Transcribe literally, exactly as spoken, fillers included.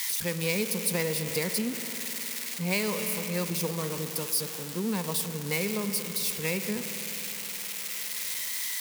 premier tot tweeduizend dertien. Heel, ik vond het heel bijzonder dat ik dat uh, kon doen. Hij was toen in Nederland om te spreken.